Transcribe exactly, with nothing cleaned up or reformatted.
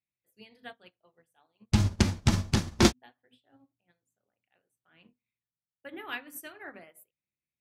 So we ended up like overselling that first show, and so like I was fine. But no, I was so nervous.